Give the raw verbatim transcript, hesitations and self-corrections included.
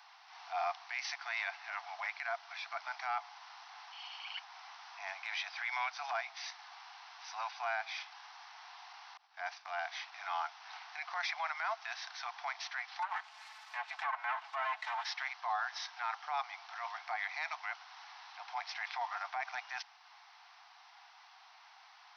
Uh, basically, uh, it will wake it up, push the button on top, and it gives you three modes of lights: slow flash, fast flash, and on. And of course, you want to mount this so it points straight forward. Now, if you've got a mountain bike with straight bars, not a problem. You can put it over by your handle grip. It'll point straight forward. On a bike like this,